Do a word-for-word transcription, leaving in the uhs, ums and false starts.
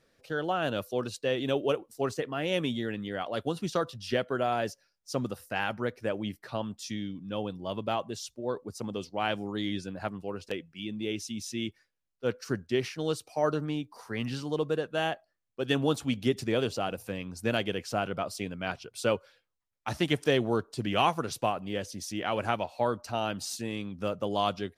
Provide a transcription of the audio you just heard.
Carolina, Florida State, you know, what Florida State, Miami year in and year out. Like once we start to jeopardize some of the fabric that we've come to know and love about this sport with some of those rivalries and having Florida State be in the A C C, the traditionalist part of me cringes a little bit at that. But then once we get to the other side of things, then I get excited about seeing the matchup. So I think if they were to be offered a spot in the S E C, I would have a hard time seeing the the logic